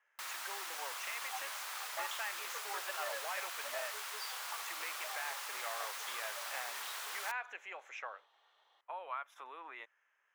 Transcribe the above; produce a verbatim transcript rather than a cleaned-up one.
to go to the World Championships. This time he scores it on a wide open net to make it back to the R L C S, and you have to feel for Charlotte. Oh, absolutely.